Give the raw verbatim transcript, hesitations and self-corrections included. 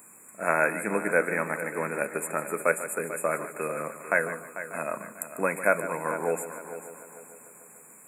Uh, you can look at that video. I'm not going to go into that this time. Suffice to say, the side with the higher um, link had a lower roll.